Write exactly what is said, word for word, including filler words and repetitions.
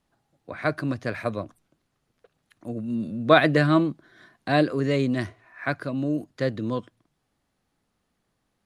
وحكمة الحضر. وبعدهم آل أذينة حكموا تدمر.